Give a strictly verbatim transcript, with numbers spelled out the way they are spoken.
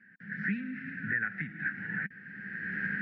Fin de la cita.